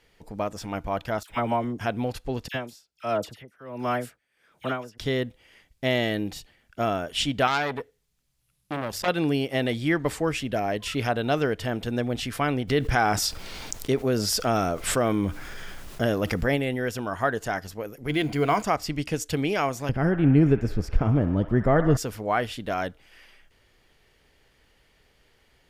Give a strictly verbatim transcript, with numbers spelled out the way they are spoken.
about this on my podcast. My mom had multiple attempts uh, to take her own life when I was a kid, and uh, she died, you know, suddenly. And a year before she died, she had another attempt, and then when she finally did pass, it was uh, from uh, like a brain aneurysm or a heart attack. Is what we didn't do an autopsy because to me, I was like, I already knew that this was coming. Like regardless of why she died.